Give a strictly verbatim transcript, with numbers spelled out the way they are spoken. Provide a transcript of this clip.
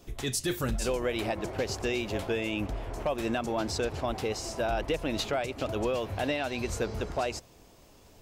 It's different. It already had the prestige of being probably the number one surf contest, uh, definitely in Australia, if not the world. And then I think it's the, the place